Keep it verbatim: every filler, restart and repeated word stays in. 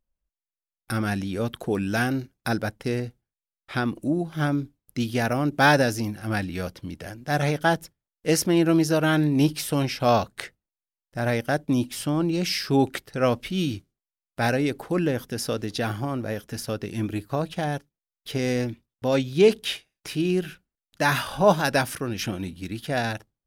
عملیات کلاً، البته هم او هم دیگران بعد از این عملیات میدن. در حقیقت اسم این رو میذارن نیکسون شاک. در حقیقت نیکسون یه شوک تراپی برای کل اقتصاد جهان و اقتصاد امریکا کرد که با یک تیر ده ها هدف رو نشانه گیری کرد